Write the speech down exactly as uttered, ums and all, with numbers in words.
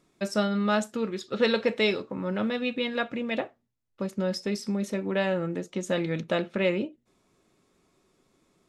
Pues son más turbios. O sea, lo que te digo, como no me vi bien la primera, pues no estoy muy segura de dónde es que salió el tal Freddy.